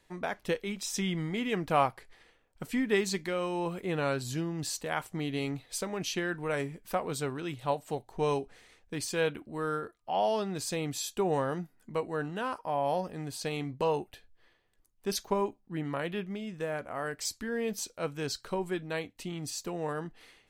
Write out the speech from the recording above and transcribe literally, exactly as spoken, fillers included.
Welcome back to H C Medium Talk. A few days ago in a Zoom staff meeting, someone shared what I thought was a really helpful quote. They said, "We're all in the same storm, but we're not all in the same boat." This quote reminded me that our experience of this COVID nineteen storm